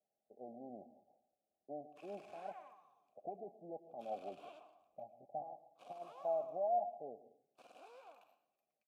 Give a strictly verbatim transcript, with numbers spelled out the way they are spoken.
علمی این این حرف خودش یه تناقضه. چند تا راه